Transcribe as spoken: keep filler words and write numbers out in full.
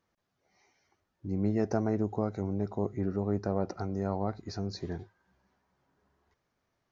Bi mila eta hamairukoak ehuneko hirurogeita bat handiagoak izan ziren.